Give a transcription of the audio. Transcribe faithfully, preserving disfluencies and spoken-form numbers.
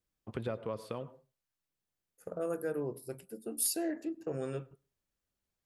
campo de atuação. Fala, garotos. Aqui tá tudo certo, então, mano.